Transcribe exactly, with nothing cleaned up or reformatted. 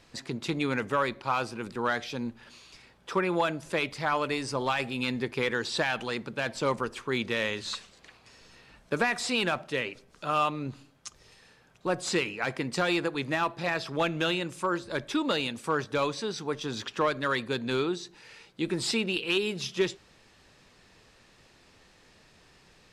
continue in a very positive direction. twenty-one fatalities, a lagging indicator, sadly, but that's over three days. The vaccine update. Um, let's see. I can tell you that we've now passed one million first, uh, two million first doses, which is extraordinary good news. You can see the age just